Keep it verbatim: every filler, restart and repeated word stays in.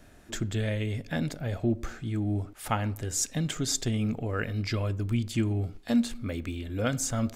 today, and I hope you find this interesting or enjoy the video and maybe learn something.